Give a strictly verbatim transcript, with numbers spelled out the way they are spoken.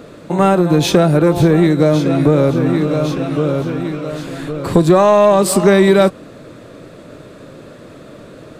مرد شهر پیغمبر کجاست غیرت